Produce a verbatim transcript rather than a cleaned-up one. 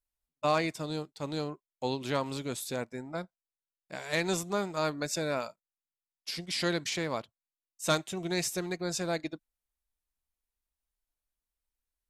daha iyi tanıyor, tanıyor olacağımızı gösterdiğinden ya en azından abi mesela çünkü şöyle bir şey var. Sen tüm Güney sistemindeki mesela gidip